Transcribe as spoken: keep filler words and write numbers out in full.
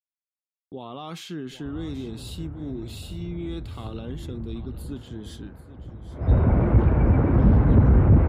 瓦拉市是瑞典西部西约塔兰省的一个自治市。